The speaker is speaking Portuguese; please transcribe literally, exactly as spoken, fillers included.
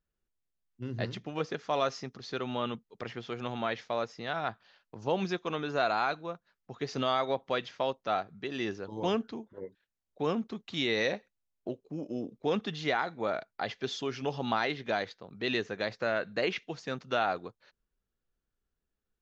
É Uhum. tipo você falar assim pro ser humano, para as pessoas normais, falar assim: ah, vamos economizar água, porque senão a água pode faltar. Beleza. Boa, Quanto, boa. quanto que é o, cu- o quanto de água as pessoas normais gastam? Beleza, gasta dez por cento da água.